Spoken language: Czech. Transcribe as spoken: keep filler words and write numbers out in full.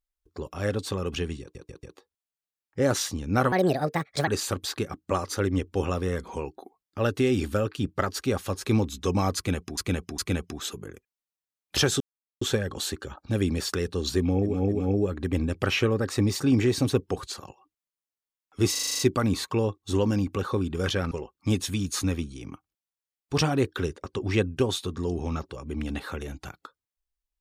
A je docela dobře vidět. Jasně, narvali mě do auta, řvali srbsky a plácali mě po hlavě jak holku. Ale ty jejich velký pracky a facky moc domácky nepůsky, nepůsky nepůsobily. Třesu se jak osika. Nevím, jestli je to zimou a kdyby nepršelo, tak si myslím, že jsem se pochcal. Vysypaný sklo, zlomený plechový dveře a kolo. Nic víc nevidím. Pořád je klid a to už je dost dlouho na to, aby mě nechali jen tak.